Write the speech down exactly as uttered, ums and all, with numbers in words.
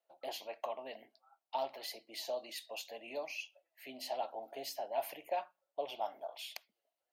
es recorden altres episodis posteriors fins a la conquesta d'Àfrica pels vàndals.